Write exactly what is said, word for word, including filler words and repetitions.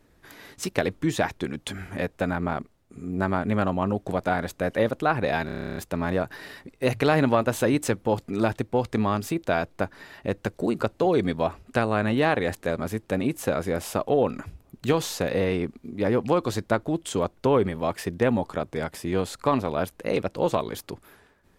sikäli pysähtynyt, että nämä nämä nimenomaan nukkuvat äänestäjät eivät lähde äänestämään. Ja ehkä lähinnä vaan tässä itse pohti, lähti pohtimaan sitä, että, että kuinka toimiva tällainen järjestelmä sitten itse asiassa on, jos se ei, ja voiko sitä kutsua toimivaksi demokratiaksi, jos kansalaiset eivät osallistu